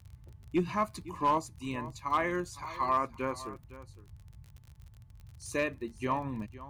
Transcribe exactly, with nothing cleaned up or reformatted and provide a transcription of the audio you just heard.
You have to cross the entire Sahara Desert, said the young man.